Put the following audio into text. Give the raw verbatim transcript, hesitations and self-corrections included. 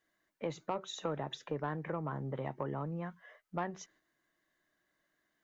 Els pocs sòrabs que van romandre a Polònia van ser